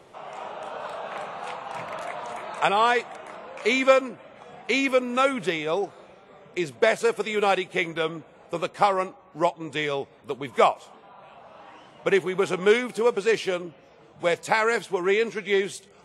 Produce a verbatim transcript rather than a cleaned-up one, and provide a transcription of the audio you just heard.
And I, even, even no deal is better for the United Kingdom than the current rotten deal that we've got. But if we were to move to a position where tariffs were reintroduced